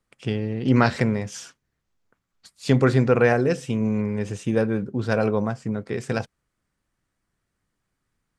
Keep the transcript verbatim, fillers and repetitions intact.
que imágenes cien por ciento reales sin necesidad de usar algo más, sino que se las...